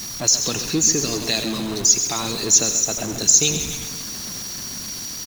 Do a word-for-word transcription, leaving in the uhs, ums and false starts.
La superfície del terme municipal és de setanta-cinc